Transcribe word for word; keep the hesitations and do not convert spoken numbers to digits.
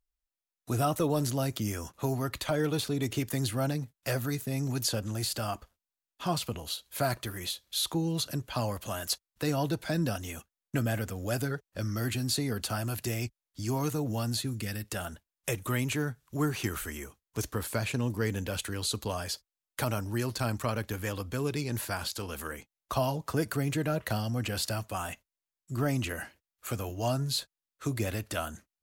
Without the ones like you, who work tirelessly to keep things running, everything would suddenly stop. Hospitals, factories, schools, and power plants, they all depend on you. No matter the weather, emergency, or time of day, you're the ones who get it done. At Grainger, we're here for you with professional-grade industrial supplies. Count on real-time product availability and fast delivery. Call, click Grainger dot com, or just stop by. Grainger, for the ones who get it done.